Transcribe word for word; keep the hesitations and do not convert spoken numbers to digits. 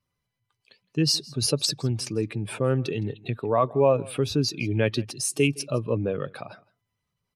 This was subsequently confirmed in Nicaragua versus United States of America.